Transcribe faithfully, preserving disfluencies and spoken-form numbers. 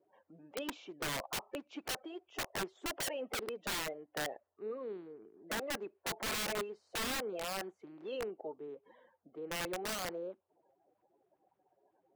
viscido, appiccicaticcio e super intelligente, mm, degno di popolare i sogni, anzi gli incubi di noi umani?